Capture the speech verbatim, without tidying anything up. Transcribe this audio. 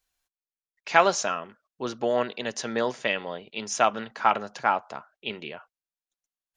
Kailasam was born in a Tamil family in southern Karnataka, India.